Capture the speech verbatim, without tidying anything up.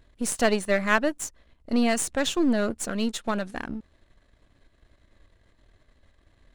He studies their habits, and he has special notes on each one of them.